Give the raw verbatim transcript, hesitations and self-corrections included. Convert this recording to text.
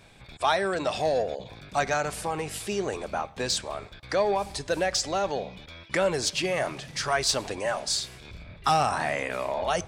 Fire in the hole. I got a funny feeling about this one. Go up to the next level. Gun is jammed. Try something else. I like